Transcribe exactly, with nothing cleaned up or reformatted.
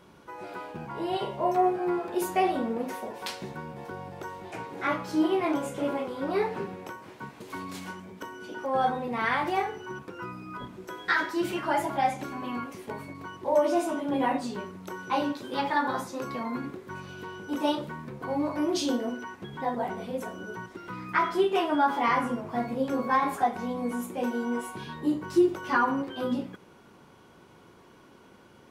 E um espelhinho muito fofo. Aqui na minha escrivaninha ficou a luminária. Aqui ficou essa frase que também é muito fofa. Hoje é sempre o melhor dia. Aí aqui tem aquela bolsinha que eu amo. E tem um andinho da guarda rezando. Aqui tem uma frase no quadrinho, vários quadrinhos, espelhinhos. E keep calm and